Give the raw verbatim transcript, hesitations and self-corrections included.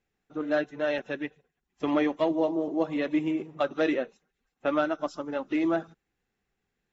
لا جناية به، ثم يقوم وهي به قد برئت، فما نقص من القيمة